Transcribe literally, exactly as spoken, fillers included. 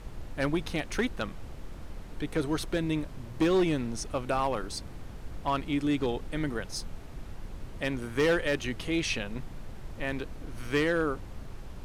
and we can't treat them because we're spending billions of dollars on illegal immigrants and their education and their